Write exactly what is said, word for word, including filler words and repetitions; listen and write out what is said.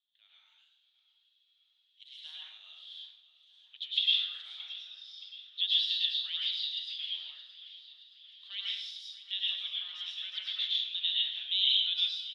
It is that love which purifies us, just as Christ is pure. Christ's death on the cross and resurrection from the dead have made us